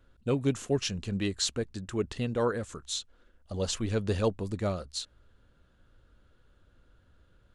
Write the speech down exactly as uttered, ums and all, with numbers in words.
No good fortune can be expected to attend our efforts unless we have the help of the gods.